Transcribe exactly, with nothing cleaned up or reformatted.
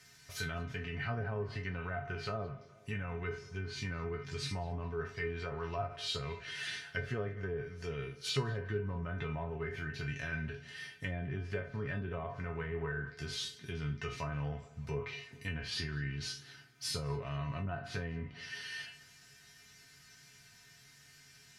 And I'm thinking, how the hell is he going to wrap this up, you know, with this, you know, with the small number of pages that were left. So I feel like the, the story had good momentum all the way through to the end, and it's definitely ended off in a way where this isn't the final book in a series. So um, I'm not saying